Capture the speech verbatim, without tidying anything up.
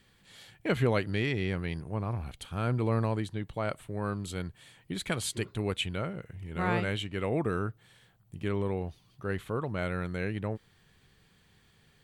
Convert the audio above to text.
You know, if you're like me, I mean, well, I don't have time to learn all these new platforms, and you just kind of stick to what you know, you know, right. And as you get older, you get a little gray fertile matter in there. You don't